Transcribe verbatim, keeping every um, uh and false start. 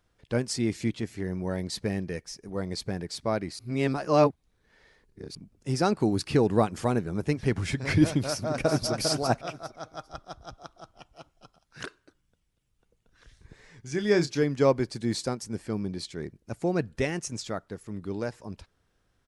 Don't see a future for him wearing spandex, wearing a spandex Spidey. Yeah, mate, well, his uncle was killed right in front of him. I think people should give him some, cut him some slack. Zillio's dream job is to do stunts in the film industry. A former dance instructor from Guelph, Ontario.